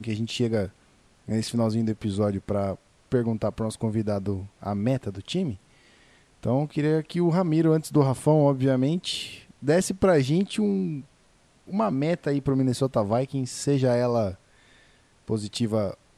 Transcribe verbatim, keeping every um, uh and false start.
que a gente chega nesse finalzinho do episódio para perguntar para o nosso convidado a meta do time. Então eu queria que o Ramiro, antes do Rafão, obviamente, desse para a gente um, uma meta aí para o Minnesota Vikings, seja ela positiva